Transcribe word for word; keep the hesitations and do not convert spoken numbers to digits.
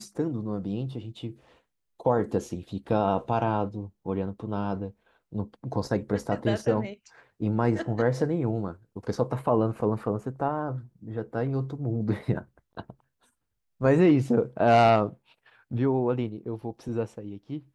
estando no ambiente, a gente corta, assim, fica parado, olhando pro nada, não consegue prestar atenção Exatamente. e mais conversa nenhuma. O pessoal tá falando, falando, falando, você tá, já tá em outro mundo. já. Mas é isso. ah, viu, Aline? Eu vou precisar sair aqui.